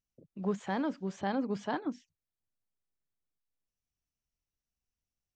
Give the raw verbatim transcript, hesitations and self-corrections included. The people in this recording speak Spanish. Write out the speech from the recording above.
Gusanos, gusanos, gusanos.